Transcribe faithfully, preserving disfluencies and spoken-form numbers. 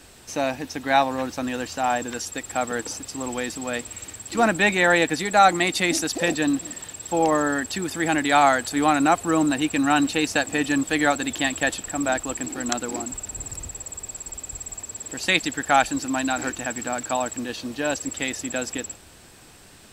It's a, it's a gravel road. It's on the other side of this thick cover. It's, it's a little ways away. But you want a big area because your dog may chase this pigeon for two, three hundred yards. So you want enough room that he can run, chase that pigeon, figure out that he can't catch it, come back looking for another one. For safety precautions, it might not hurt to have your dog collar conditioned just in case he does get